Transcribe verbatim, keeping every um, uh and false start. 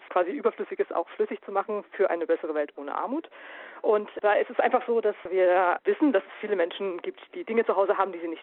quasi Überflüssiges auch flüssig zu machen für eine bessere Welt ohne Armut. Und da ist es einfach so, dass wir wissen, dass es viele Menschen gibt, die Dinge zu Hause haben, die sie nicht